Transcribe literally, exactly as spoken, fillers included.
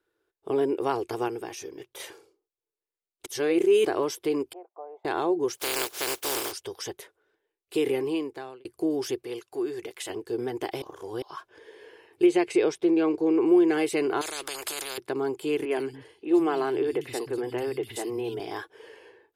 Olen valtavan väsynyt. Söi Riita ostin Kirkko ja Augustinuksen tunnustukset. Kirjan hinta oli kuusi pilkku yhdeksänkymmentä euroa. Lisäksi ostin jonkun muinaisen arabin kirjoittaman kirjan Jumalan yhdeksänkymmentäyhdeksän nimeä.